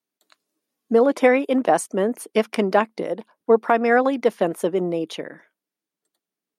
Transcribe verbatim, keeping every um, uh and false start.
Military investments, if conducted, were primarily defensive in nature.